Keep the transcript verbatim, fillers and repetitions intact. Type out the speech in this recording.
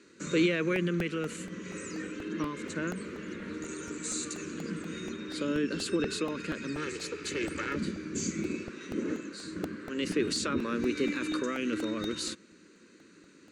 But yeah, we're in the middle of half term, so that's what it's like at the moment. It's not too bad. And if it was summer, we didn't have coronavirus.